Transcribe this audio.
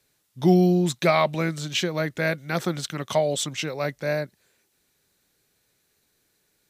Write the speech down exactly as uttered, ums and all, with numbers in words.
ghouls, goblins, and shit like that. Nothing is going to call some shit like that.